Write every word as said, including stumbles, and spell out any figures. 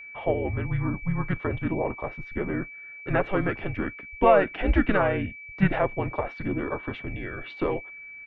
home, and we were we were good friends. We had a lot of classes together, and that's how I met Kendrick. But Kendrick and I did have one class together our freshman year, so